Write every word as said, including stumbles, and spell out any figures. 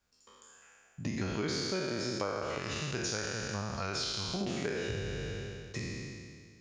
Die größte dieser Flächen bezeichnet man als Ruheflächen.